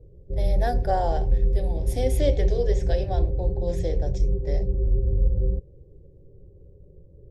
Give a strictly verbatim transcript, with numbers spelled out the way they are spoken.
ねえ、なんか、でも先生ってどうですか、今の高校生たちって。